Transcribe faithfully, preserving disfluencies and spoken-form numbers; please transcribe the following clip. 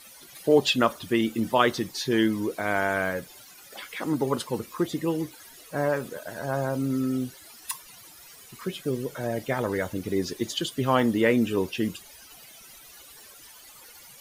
fortunate enough to be invited to, uh, I can't remember what it's called, the Critical, uh, um, the Critical uh, Gallery, I think it is. It's just behind the Angel Tube